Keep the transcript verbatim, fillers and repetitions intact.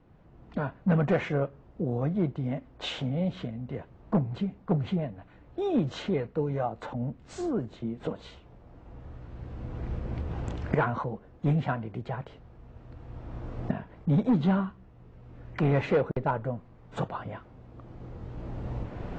啊，那么这是我一点浅显的贡献贡献呢，一切都要从自己做起，然后影响你的家庭。啊，你一家给社会大众做榜样。